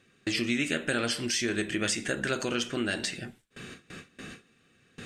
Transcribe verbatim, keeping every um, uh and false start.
jurídica per a l'assumpció de privacitat de la correspondència.